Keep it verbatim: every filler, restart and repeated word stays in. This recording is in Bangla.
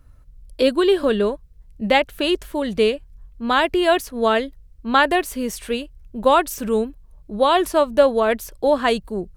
এগুলি হল that faithful day, martyrs world, mother's history, gods room, world's of the words O haiku.